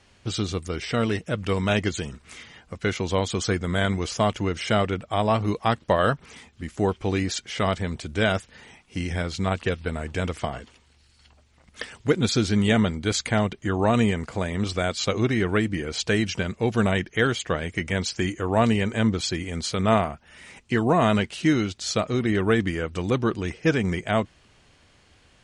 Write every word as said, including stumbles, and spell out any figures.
This is of the Charlie Hebdo magazine. Officials also say the man was thought to have shouted Allahu Akbar before police shot him to death. He has not yet been identified. Witnesses in Yemen discount Iranian claims that Saudi Arabia staged an overnight airstrike against the Iranian embassy in Sana'a. Iran accused Saudi Arabia of deliberately hitting the out